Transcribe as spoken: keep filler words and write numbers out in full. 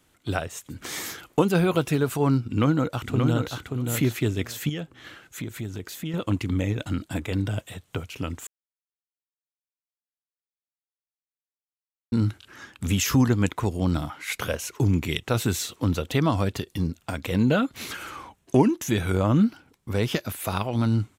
leisten. Unser Hörertelefon null null acht hundert vier vier sechs vier vier vier sechs vier und die Mail an agenda at deutschland. Wie Schule mit Corona-Stress umgeht. Das ist unser Thema heute in Agenda. Und wir hören, welche Erfahrungen